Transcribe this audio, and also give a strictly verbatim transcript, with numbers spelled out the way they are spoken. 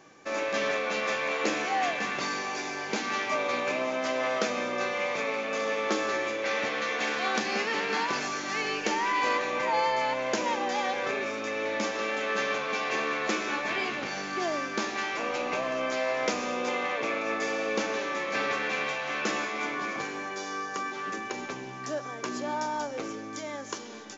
Cut my jaw as a dancing